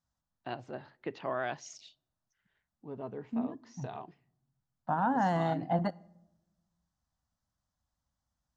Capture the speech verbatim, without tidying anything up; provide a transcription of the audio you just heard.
as a guitarist with other folks. So fun. fun. And th-